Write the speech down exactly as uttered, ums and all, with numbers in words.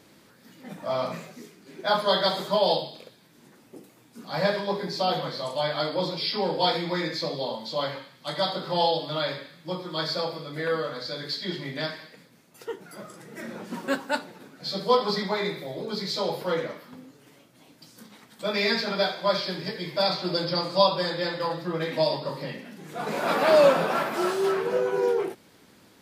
Uh, after I got the call, I had to look inside myself. I, I wasn't sure why he waited so long. So I, I got the call, and then I looked at myself in the mirror, and I said, "Excuse me, neck." I said, what was he waiting for? What was he so afraid of? Then the answer to that question hit me faster than Jean-Claude Van Damme going through an eight ball of cocaine.